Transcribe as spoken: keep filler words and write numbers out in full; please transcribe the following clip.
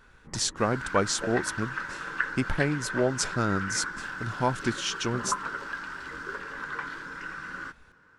described by sportsmen. He pains one's hands and half-stitched joints.